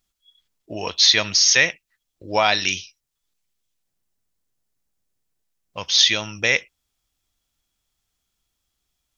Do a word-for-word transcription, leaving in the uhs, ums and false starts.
U opción C, Wall-E. Opción B,